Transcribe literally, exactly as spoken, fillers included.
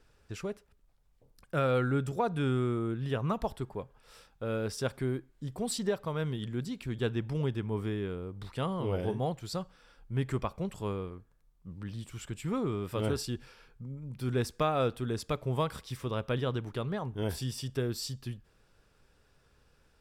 c'est chouette. Euh, le droit de lire n'importe quoi. Euh, c'est-à-dire qu'il considère quand même, il le dit, qu'il y a des bons et des mauvais euh, bouquins, ouais. romans, tout ça, mais que par contre, euh, lis tout ce que tu veux. Enfin, ouais. tu vois, si te laisse pas, te laisse pas convaincre qu'il faudrait pas lire des bouquins de merde. Ouais. Si si, si tu